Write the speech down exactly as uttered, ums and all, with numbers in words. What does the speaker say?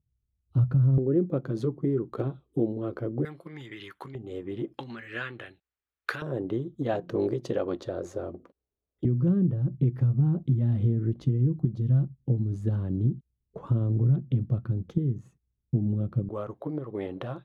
Akahangura empaka z'okwiruka omu mwaka gw'enkumi ibiri ikumi n'ebiri omuri London kandi yatunga ekirabo kya zaabu. Uganda ekaba yaherukireyo kugira omuzaani kuhangura empaka nk'ezi omu mwaka gwa rukumi rwenda